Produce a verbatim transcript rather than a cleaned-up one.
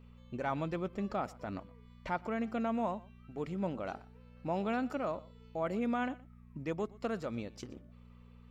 ଗ୍ରାମଦେବତୀଙ୍କ ଆସ୍ଥାନ। ଠାକୁରାଣୀଙ୍କ ନାମ ବୁଢ଼ୀ ମଙ୍ଗଳା। ମଙ୍ଗଳାଙ୍କର ଅଢ଼େଇ ମାଣ ଦେବୋତ୍ତର ଜମି ଅଛି।